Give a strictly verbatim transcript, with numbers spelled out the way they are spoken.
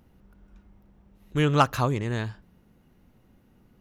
มึงยังรักเขาอยู่เนี่ยนะ